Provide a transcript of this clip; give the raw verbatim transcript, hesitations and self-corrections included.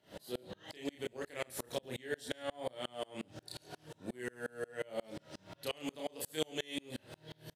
So we've been working on for a couple of years now. Um, we're uh, done with all the filming.